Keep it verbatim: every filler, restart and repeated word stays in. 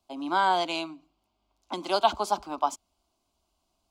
de mi madre, entre otras cosas que me pasaron.